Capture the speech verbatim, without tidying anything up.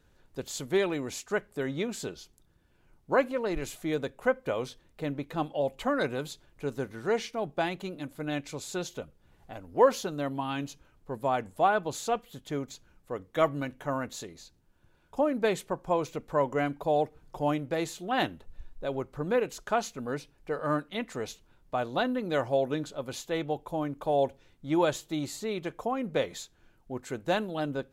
that severely restrict their uses. Regulators fear that cryptos can become alternatives to the traditional banking and financial system, and worse in their minds, provide viable substitutes for government currencies. Coinbase proposed a program called Coinbase Lend that would permit its customers to earn interest by lending their holdings of a stable coin called U S D C to Coinbase, which would then lend the